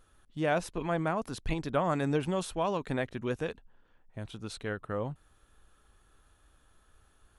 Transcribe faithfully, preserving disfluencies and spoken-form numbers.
"Yes, but my mouth is painted on, and there's no swallow connected with it," answered the Scarecrow.